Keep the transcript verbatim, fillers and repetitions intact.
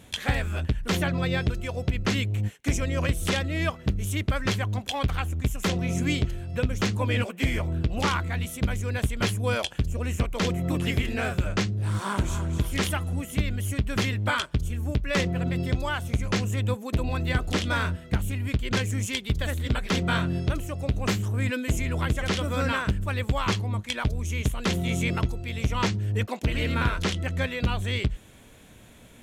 Crève, le seul moyen de dire au public que je n'aurai cyanure. Ici peuvent les faire comprendre à ceux qui se sont réjouis de me jeter comme une ordure. Moi qui a laissé ma jeunesse et ma sueur sur les autoroutes de toutes les villes neuves. La rage. Monsieur Sarkozy, monsieur de Villepin, s'il vous plaît, permettez-moi si je osais de vous demander un coup de main. Car c'est lui qui m'a jugé, déteste les maghrébins. Même ceux qu'on construit le musil ou rangeur de venin. Fallait voir comment qu'il a rougi, sans négliger, m'a coupé les jambes, y compris les mains. Pire que les nazis.